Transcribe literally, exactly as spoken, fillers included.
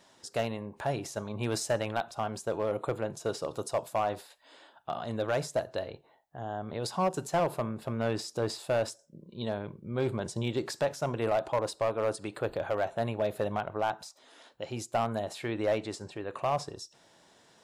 gaining pace. I mean, he was setting lap times that were equivalent to sort of the top five uh, in the race that day. Um, it was hard to tell from, from those those first, you know, movements, and you'd expect somebody like Pol Espargaro to be quick at Jerez anyway for the amount of laps that he's done there through the ages and through the classes.